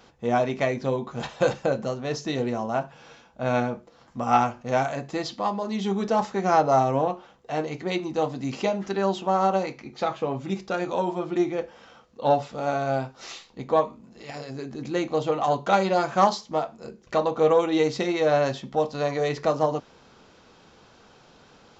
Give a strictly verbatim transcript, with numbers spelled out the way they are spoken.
Ja, die kijkt ook. Dat wisten jullie al, hè. Uh, maar ja, het is allemaal niet zo goed afgegaan daar, hoor. En ik weet niet of het die chemtrails waren. Ik, ik zag zo'n vliegtuig overvliegen. Of uh, ik kwam... Ja, het, het leek wel zo'n Al-Qaeda gast. Maar het kan ook een rode J C uh, supporter zijn geweest. Kan ze altijd...